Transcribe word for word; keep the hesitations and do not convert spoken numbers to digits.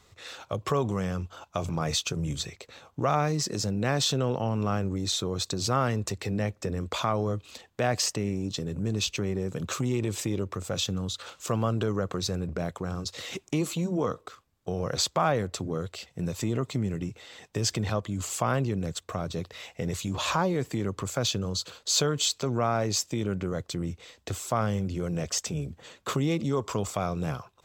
a program of Maestro Music. Rise is a national online resource designed to connect and empower backstage and administrative and creative theater professionals from underrepresented backgrounds. If you work or aspire to work in the theater community, this can help you find your next project. And if you hire theater professionals, search the Rise Theater Directory to find your next team. Create your profile now.